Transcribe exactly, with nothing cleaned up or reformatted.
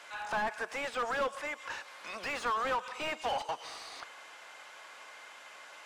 fact that these are real people. These are real people.